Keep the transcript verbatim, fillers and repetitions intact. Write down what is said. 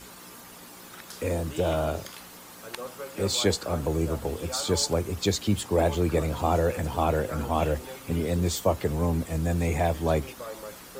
And uh, it's just unbelievable. It's just like, it just keeps gradually getting hotter and hotter and hotter. And you're in this fucking room, and then they have like